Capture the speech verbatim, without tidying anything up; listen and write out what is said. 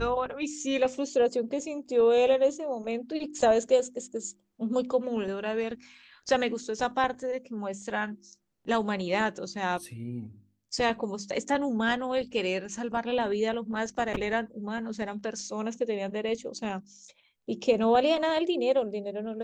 Y sí, la frustración que sintió él en ese momento, y sabes que es, es, que es muy conmovedora ver, o sea, me gustó esa parte de que muestran la humanidad, o sea, o Sí, sea, como está, es tan humano el querer salvarle la vida a los más, para él eran humanos, eran personas que tenían derecho, o sea, y que no valía nada el dinero, el dinero no